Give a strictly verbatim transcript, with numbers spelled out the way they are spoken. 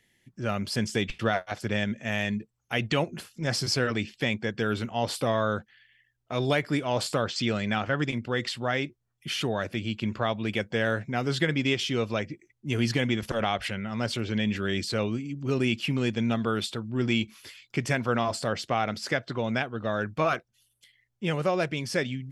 um, since they drafted him. And I don't necessarily think that there's an all-star, a likely all-star ceiling. Now, if everything breaks right, sure, I think he can probably get there. Now, there's going to be the issue of, like, you know, he's going to be the third option unless there's an injury. So will he accumulate the numbers to really contend for an all-star spot? I'm skeptical in that regard. But, you know, with all that being said, you